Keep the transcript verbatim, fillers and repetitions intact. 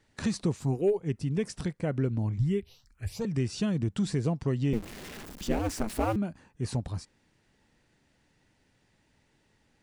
Cristoforo est inextricablement lié à celle des siens et de tous ses employés. Pia, sa femme, et son principal